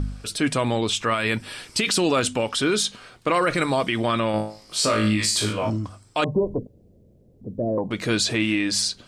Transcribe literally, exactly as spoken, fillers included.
two-time All-Australian, ticks all those boxes, but I reckon it might be one or so years too long. I get the, the barrel because he is